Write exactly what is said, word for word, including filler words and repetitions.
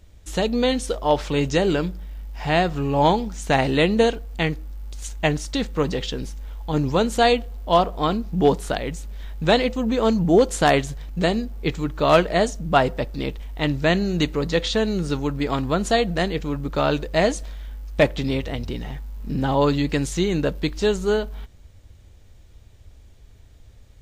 Segments of flagellum have long, cylinder and, and stiff projections on one side or on both sides. When it would be on both sides, then it would called as bipectinate, and when the projections would be on one side, then it would be called as pectinate antennae. Now you can see in the pictures uh,